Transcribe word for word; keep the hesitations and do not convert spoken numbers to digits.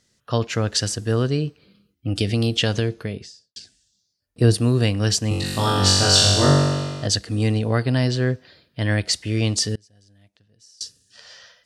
cultural accessibility, and giving each other grace. It was moving listening to Fawn discuss her work as a community organizer and her experiences as an activist.